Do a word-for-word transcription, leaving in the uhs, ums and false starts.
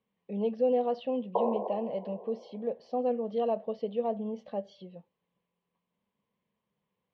Une exonération du biométhane est donc possible sans alourdir la procédure administrative.